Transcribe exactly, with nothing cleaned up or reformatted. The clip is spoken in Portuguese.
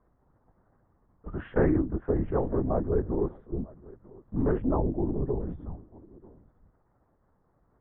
O recheio de feijão vermelho é doce, mas não gorduroso.